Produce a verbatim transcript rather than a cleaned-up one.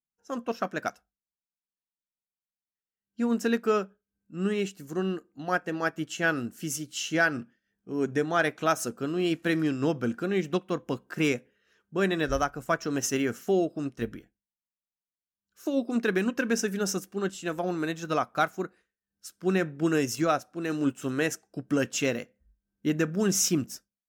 S-a întors și a plecat. Eu înțeleg că nu ești vreun matematician, fizician de mare clasă, că nu iei premiul Nobel, că nu ești doctor pe creier. Băi nene, dar dacă faci o meserie, fă-o cum trebuie. Fă-o cum trebuie. Nu trebuie să vină să-ți spună cineva, un manager de la Carrefour, spune bună ziua, spune mulțumesc cu plăcere. E de bun simț.